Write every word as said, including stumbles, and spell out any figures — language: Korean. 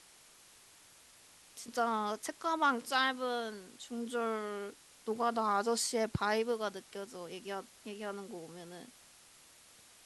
진짜 책가방 짧은 중졸 노가다 아저씨의 바이브가 느껴져. 얘기하, 얘기하는 거 보면은.